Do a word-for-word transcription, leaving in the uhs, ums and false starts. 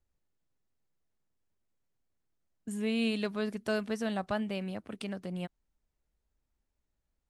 Sí, lo pues que todo empezó en la pandemia porque no tenía.